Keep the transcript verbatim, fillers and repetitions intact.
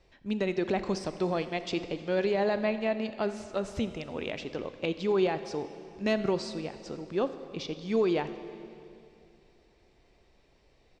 Minden idők leghosszabb dohai meccsét egy Murray ellen megnyerni, az, az szintén óriási dolog. Egy jól játszó, nem rosszul játszó Rublev, és egy jól játszó